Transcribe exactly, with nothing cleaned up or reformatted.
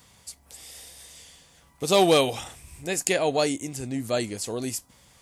But oh well, let's get our way into New Vegas, or at least